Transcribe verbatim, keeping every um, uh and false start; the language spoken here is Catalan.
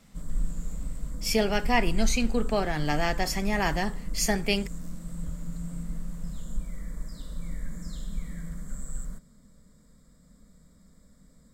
Si el becari no s'incorpora en la data assenyalada, s'entén que